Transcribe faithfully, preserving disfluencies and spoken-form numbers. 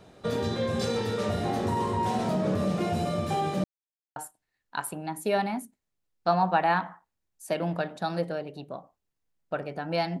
Asignaciones como para ser un colchón de todo el equipo, porque también